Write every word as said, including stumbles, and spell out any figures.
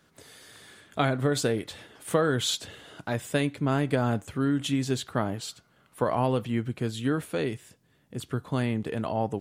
All right, verse eight. First, I thank my God through Jesus Christ for all of you, because your faith is proclaimed in all the